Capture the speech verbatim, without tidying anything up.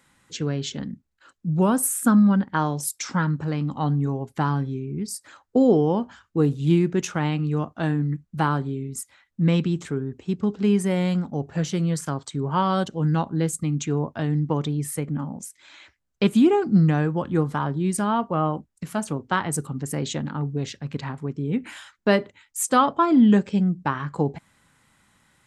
situation. Was someone else trampling on your values, or were you betraying your own values? Maybe through people pleasing or pushing yourself too hard or not listening to your own body's signals. If you don't know what your values are, well, first of all, that is a conversation I wish I could have with you. But start by looking back or